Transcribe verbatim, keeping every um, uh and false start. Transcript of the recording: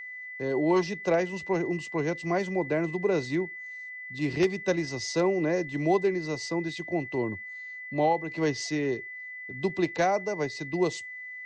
é, hoje traz uns, um dos projetos mais modernos do Brasil de revitalização, né, de modernização desse contorno. Uma obra que vai ser duplicada, vai ser duas